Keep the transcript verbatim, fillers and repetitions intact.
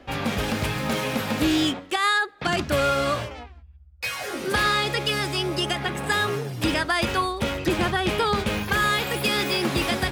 ギガバイト、毎度求人ギガたくさん、ギガバイトギガバイト、毎度求人ギガたくさん。